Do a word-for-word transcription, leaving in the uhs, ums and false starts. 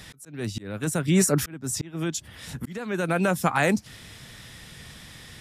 Jetzt sind wir hier. Larissa Ries und Philipp Biserevic wieder miteinander vereint.